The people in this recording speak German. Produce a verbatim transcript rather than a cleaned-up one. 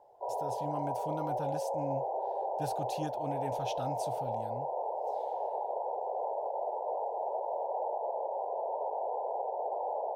ist das, wie man mit Fundamentalisten diskutiert, ohne den Verstand zu verlieren.